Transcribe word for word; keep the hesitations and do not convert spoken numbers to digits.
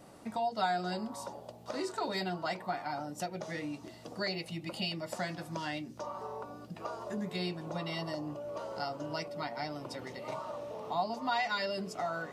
Gold Island. Please go in and like my islands. That would be great if you became a friend of mine in the game and went in and um, liked my islands every day. All of my islands are